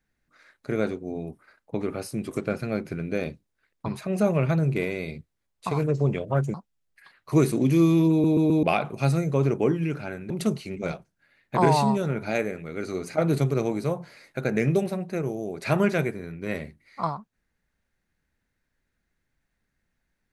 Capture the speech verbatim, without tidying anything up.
그래가지고 거기를 갔으면 좋겠다는 생각이 드는데 좀 어, 상상을 하는 게 어, 최근에 본 영화 중 그거 있어. 우주 마- 화성인가 어디로 멀리를 가는데 엄청 긴 거야. 한 몇십 어, 년을 가야 되는 거야. 그래서 사람들 전부 다 거기서 약간 냉동 상태로 잠을 자게 되는데 어.